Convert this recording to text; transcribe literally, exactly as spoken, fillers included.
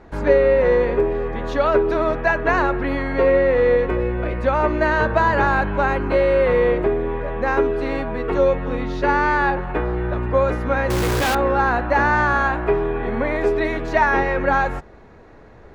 Течет тут одна, привет. Пойдем на парад планет. Я дам тебе теплый шар. Там в космосе холода, и мы встречаем раз.